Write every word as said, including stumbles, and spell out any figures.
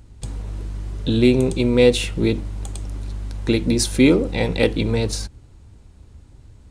link image with, click this field and add image.